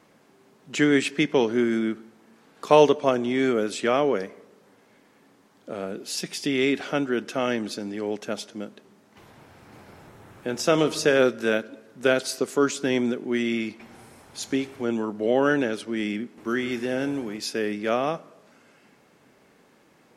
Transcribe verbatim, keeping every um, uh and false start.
Jewish people who called upon you as Yahweh uh, sixty-eight hundred times in the Old Testament. And some have said that that's the first name that we speak when we're born. As we breathe in, we say Yah.